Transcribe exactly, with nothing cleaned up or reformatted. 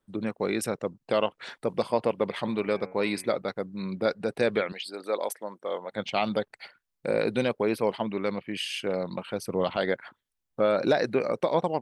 الدنيا كويسه. طب تعرف، طب ده خطر، ده بالحمد لله ده كويس، لا ده كان ده ده تابع مش زلزال اصلا، انت ما كانش عندك. آه، الدنيا كويسه والحمد لله ما فيش آه، مخاسر ولا حاجه. فلا الد- اه طبعا